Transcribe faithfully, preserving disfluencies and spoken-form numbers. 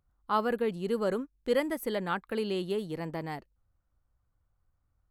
அவர்கள் இருவரும் பிறந்த சில நாட்களிலேயே இறந்தனர்.